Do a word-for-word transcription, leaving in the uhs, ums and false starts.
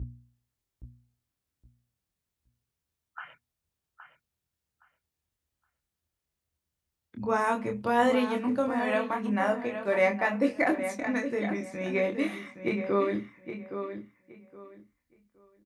Guau, qué padre. Yo nunca me hubiera imaginado que Corea cante canciones de Luis Miguel. Qué cool.